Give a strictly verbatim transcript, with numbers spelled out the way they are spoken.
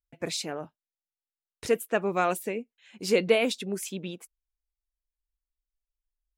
pršelo. Představoval si, že déšť musí být